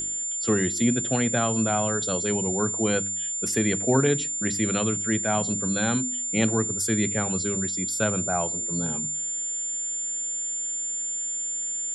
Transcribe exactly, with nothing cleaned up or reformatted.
So we received the twenty thousand dollars. I was able to work with the city of Portage, receive another three thousand dollars from them, and work with the city of Kalamazoo and receive seven thousand dollars from them.